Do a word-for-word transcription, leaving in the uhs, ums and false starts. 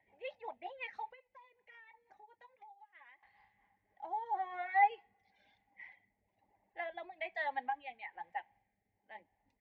นี่หยุดได้ไงเขาเป็นแฟนกันเขาก็ต้องโทรหาโอ้ยแล้วแล้วมึงได้เจอมันบ้างยังเนี่ยหลังจาก